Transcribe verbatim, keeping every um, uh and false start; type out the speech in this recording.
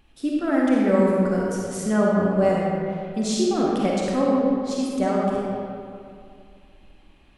Keep her under your overcoat so the snow won't wet her, and she won't catch cold. She's delicate.